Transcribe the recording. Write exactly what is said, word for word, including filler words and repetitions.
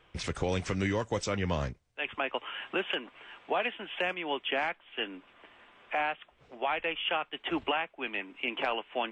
Thanks for calling from New York. What's on your mind? Thanks, Michael. Listen, why doesn't Samuel Jackson ask why they shot the two black women in California